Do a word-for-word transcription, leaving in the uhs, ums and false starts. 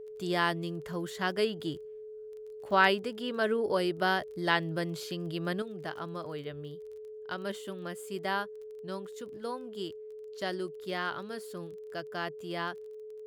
ꯇꯤꯌꯥ ꯅꯤꯡꯊꯧ ꯁꯥꯒꯩꯒꯤ ꯈ꯭ꯋꯥꯏꯗꯒꯤ ꯃꯔꯨꯑꯣꯏꯕ ꯂꯥꯟꯕꯟꯁꯤꯡꯒꯤ ꯃꯅꯨꯡꯗ ꯑꯃ ꯑꯣꯏꯔꯝꯃꯤ ꯑꯃꯁꯨꯡ ꯃꯁꯤꯗ ꯅꯣꯡꯆꯨꯞꯂꯣꯝꯒꯤ ꯆꯂꯨꯀ꯭ꯌ ꯑꯃꯁꯨꯡ ꯀꯀꯇꯤꯌꯥ